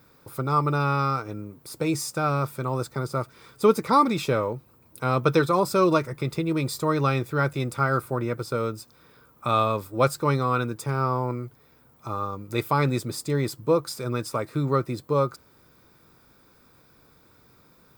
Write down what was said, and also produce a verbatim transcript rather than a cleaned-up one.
phenomena and space stuff and all this kind of stuff. So it's a comedy show, uh, but there's also like a continuing storyline throughout the entire forty episodes of what's going on in the town. Um, they find these mysterious books, and it's like, who wrote these books?